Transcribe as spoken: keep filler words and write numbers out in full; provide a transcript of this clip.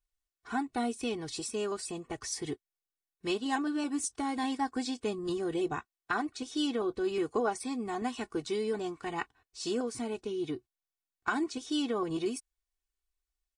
反体制の姿勢を選択する。メリアム・ウェブスター大学辞典によれば、アンチヒーローという語はせんななひゃくじゅうよねんから使用されている。アンチヒーローに類